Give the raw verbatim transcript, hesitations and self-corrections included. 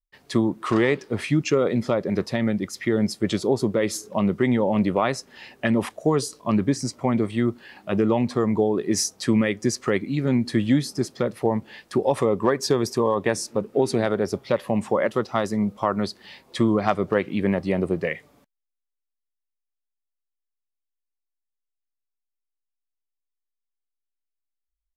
to create a future in-flight entertainment experience which is also based on the bring your own device. And of course, on the business point of view, uh, the long-term goal is to make this break even, to use this platform to offer a great service to our guests, but also have it as a platform for advertising partners to have a break even at the end of the day.